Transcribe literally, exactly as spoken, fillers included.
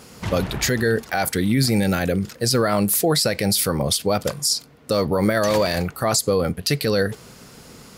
Bug to trigger after using an item is around four seconds for most weapons. The Romero and crossbow in particular